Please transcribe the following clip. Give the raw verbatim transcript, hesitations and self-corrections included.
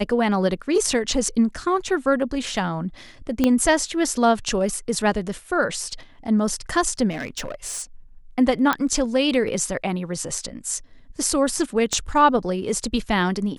Psychoanalytic research has incontrovertibly shown that the incestuous love choice is rather the first and most customary choice, and that not until later is there any resistance, the source of which probably is to be found in the